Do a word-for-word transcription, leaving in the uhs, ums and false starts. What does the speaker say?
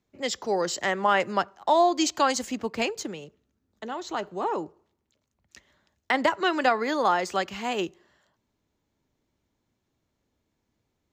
fitness course, and my, my all these kinds of people came to me. And I was like, whoa. And that moment I realized, like, hey,